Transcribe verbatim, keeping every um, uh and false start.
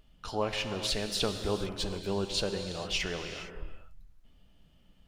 Collection of sandstone buildings in a village setting in Australia.